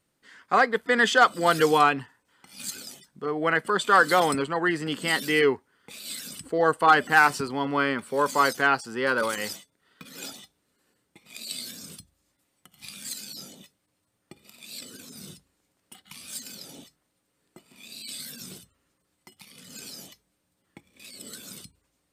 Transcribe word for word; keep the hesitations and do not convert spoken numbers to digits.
I like to finish up one to one. But when I first start going, there's no reason you can't do four or five passes one way and four or five passes the other way.